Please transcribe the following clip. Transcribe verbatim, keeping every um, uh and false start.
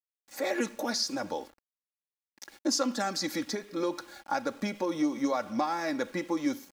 Very questionable. And sometimes if you take a look at the people you, you admire and the people you